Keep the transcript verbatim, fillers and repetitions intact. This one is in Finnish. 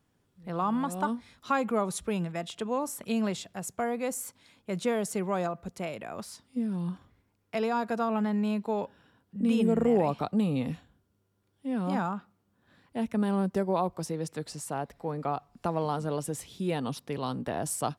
Eli lammasta. Highgrove spring vegetables, English asparagus ja Jersey royal potatoes. Joo. Eli aika tollainen niinku Niin ruoka, niin. Joo. Joo. Ehkä meillä on nyt joku aukko sivistyksessä, että kuinka tavallaan sellaisessa hienossa tilanteessa